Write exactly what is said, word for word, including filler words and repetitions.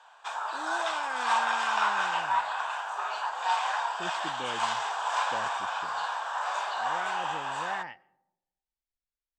Wow. Push the button, start the show. Roger that.